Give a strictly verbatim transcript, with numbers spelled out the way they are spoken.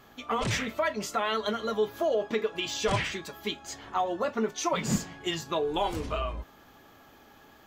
archery fighting style, and at level four pick up the sharpshooter feat. Our weapon of choice is the longbow.